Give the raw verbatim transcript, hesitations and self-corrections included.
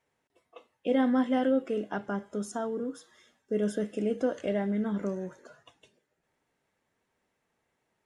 Era más largo que el "Apatosaurus", pero su esqueleto era menos robusto.